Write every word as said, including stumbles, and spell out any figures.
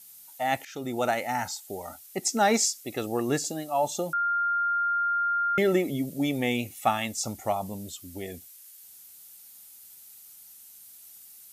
actually what I asked for. It's nice because we're listening also. Clearly, you, we may find some problems with